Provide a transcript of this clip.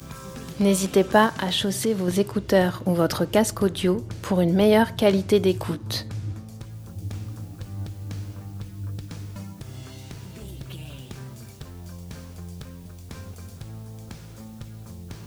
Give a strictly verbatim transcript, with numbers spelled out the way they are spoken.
N'hésitez pas à chausser vos écouteurs ou votre casque audio pour une meilleure qualité d'écoute.